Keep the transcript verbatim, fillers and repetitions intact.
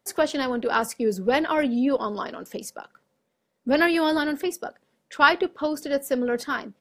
Next question I want to ask you is, when are you online on Facebook? When are you online on Facebook? Try to post it at similar time.